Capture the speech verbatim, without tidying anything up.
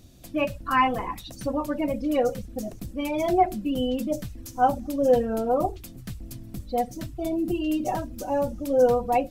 thick eyelash. So what we're going to do is put a thin bead of glue, just a thin bead of, of glue right